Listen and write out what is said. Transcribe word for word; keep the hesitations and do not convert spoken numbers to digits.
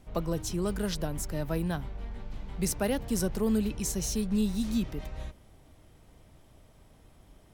поглотила гражданская война. Беспорядки затронули и соседний Египет.